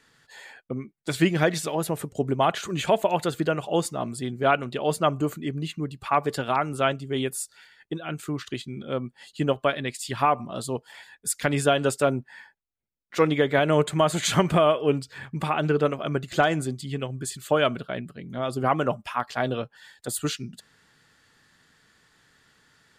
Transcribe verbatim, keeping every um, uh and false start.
Ähm, deswegen halte ich es auch erstmal für problematisch und ich hoffe auch, dass wir da noch Ausnahmen sehen werden und die Ausnahmen dürfen eben nicht nur die paar Veteranen sein, die wir jetzt in Anführungsstrichen ähm, hier noch bei N X T haben. Also es kann nicht sein, dass dann Johnny Gargano, Tommaso Ciampa und ein paar andere dann auf einmal die Kleinen sind, die hier noch ein bisschen Feuer mit reinbringen. Ne? Also wir haben ja noch ein paar kleinere dazwischen.